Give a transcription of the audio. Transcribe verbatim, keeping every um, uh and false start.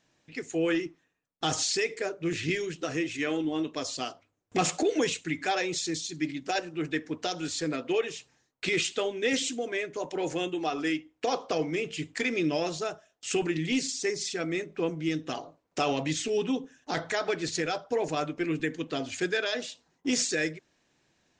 que foi a seca dos rios da região no ano passado. Mas como explicar a insensibilidade dos deputados e senadores que estão, neste momento, aprovando uma lei totalmente criminosa sobre licenciamento ambiental? Tal absurdo acaba de ser aprovado pelos deputados federais e segue